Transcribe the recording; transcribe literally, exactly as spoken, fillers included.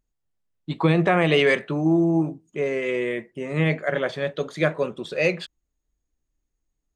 Y cuéntame, Leiber, ¿tú eh, tienes relaciones tóxicas con tus ex?